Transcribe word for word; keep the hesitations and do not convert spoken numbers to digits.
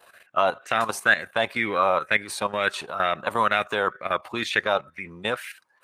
Uh, Thomas, th thank you. Uh, thank you so much. Um, everyone out there, uh, please check out the N I F